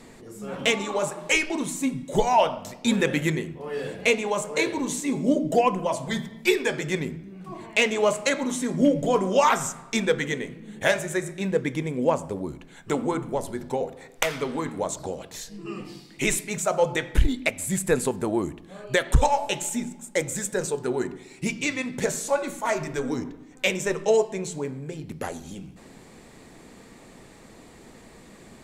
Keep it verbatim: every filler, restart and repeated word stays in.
Yes, sir. And he was able to see God in the beginning. Oh, yeah. And he was oh, yeah. able to see who God was with in the beginning. And he was able to see who God was in the beginning. Hence he says, in the beginning was the Word. The Word was with God, and the Word was God. He speaks about the pre-existence of the Word, the core exist- existence of the Word. He even personified the Word, and he said all things were made by him.